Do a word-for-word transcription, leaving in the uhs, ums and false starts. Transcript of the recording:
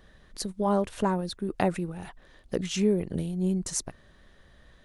Of wild flowers grew everywhere, luxuriantly in the interspace.